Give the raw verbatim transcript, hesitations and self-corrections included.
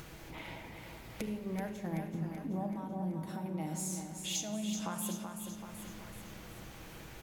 Being nurturing, role modeling kindness, showing possibility.